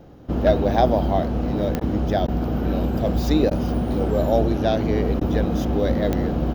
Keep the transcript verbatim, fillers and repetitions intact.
that will have a heart, you know, and reach out, you know, come see us. You know, we're always out here in the General Square area.